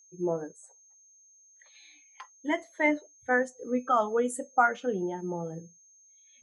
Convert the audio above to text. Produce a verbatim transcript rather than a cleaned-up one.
models. Let's first recall what is a partial linear model.